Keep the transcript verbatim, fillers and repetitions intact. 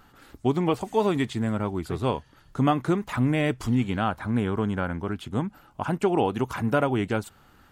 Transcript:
모든 걸 섞어서 이제 진행을 하고 있어서 그만큼 당내 분위기나 당내 여론이라는 거를 지금 한쪽으로 어디로 간다라고 얘기할 수